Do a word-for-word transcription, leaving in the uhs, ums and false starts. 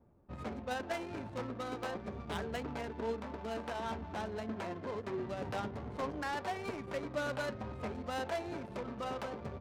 என்பதை சொல்பவர் கலைஞர் ஒருவர்தான், கலைஞர் ஒருவர்தான். சொன்னதை செய்பவர், செய்வதை சொல்பவர்